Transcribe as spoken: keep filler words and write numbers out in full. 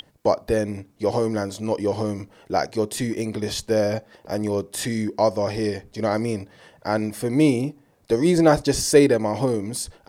but then your homeland's not your home. Like, you're too English there and you're too other here. Do you know what I mean? And for me, the reason I just say they're my homes